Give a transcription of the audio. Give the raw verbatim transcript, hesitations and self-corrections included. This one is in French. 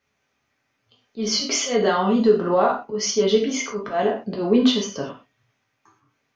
Il succède à Henri de Blois au siège épiscopal de Winchester.